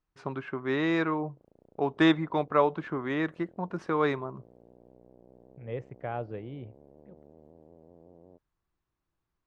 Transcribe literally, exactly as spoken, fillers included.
do chuveiro? Ou teve que comprar outro chuveiro? O que que aconteceu aí, mano? Nesse caso aí,